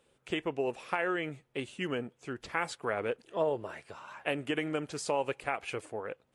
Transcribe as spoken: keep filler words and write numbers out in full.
capable of hiring a human through TaskRabbit. Oh my god! And getting them to solve a CAPTCHA for it.